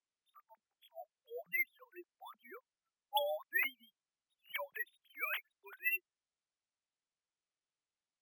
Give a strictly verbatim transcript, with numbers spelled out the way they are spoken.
On est sur des points durs. On est ici. Si on est surexposé,